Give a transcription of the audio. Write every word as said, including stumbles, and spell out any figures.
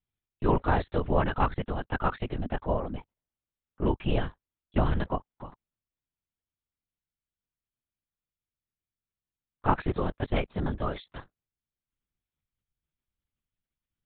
Julkaistu vuonna kaksituhattakaksikymmentäkolme. Lukija Johanna Kokko. kaksituhattaseitsemäntoista.